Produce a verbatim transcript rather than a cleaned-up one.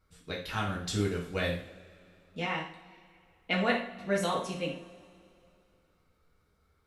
like counterintuitive way. Yeah. And what result do you think